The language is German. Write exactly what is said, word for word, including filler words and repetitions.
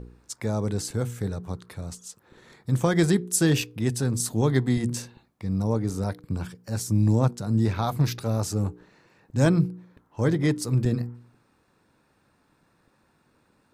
Ausgabe des Hörfehler-Podcasts. In Folge siebzig geht es ins Ruhrgebiet, genauer gesagt nach Essen-Nord an die Hafenstraße. Denn heute geht es um den